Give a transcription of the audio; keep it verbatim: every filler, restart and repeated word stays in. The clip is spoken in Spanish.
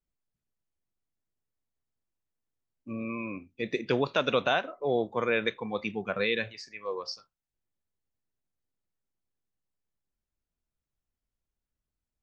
Mm, ¿te, te gusta trotar o correr de como tipo carreras y ese tipo de cosas?